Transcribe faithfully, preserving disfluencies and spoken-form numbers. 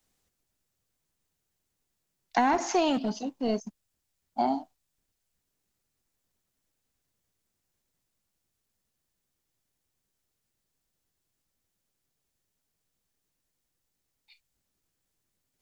Ah, sim, com certeza. É,